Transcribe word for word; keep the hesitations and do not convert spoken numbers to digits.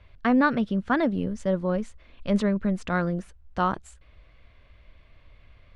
I'm not making fun of you, said a voice, answering Prince Darling's thoughts.